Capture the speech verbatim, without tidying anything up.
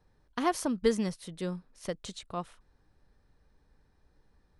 "I have some business to do," said Chichikov.